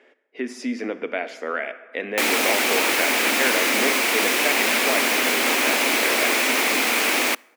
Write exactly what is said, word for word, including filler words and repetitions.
his season of The Bachelorette, and then was also in Bachelor in Paradise. Nick came in second twice.